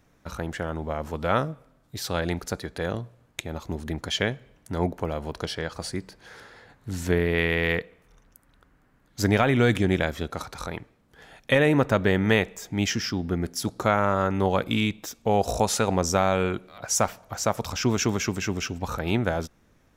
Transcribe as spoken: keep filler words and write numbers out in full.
החיים שלנו בעבודה, ישראלים קצת יותר, כי אנחנו עובדים קשה, נהוג פה לעבוד קשה יחסית, וזה נראה לי לא הגיוני להעביר ככה את החיים. אלא אם אתה באמת מישהו שהוא במצוקה נוראית, או חוסר מזל, אסף, אסף אותך שוב ושוב ושוב ושוב ושוב בחיים, ואז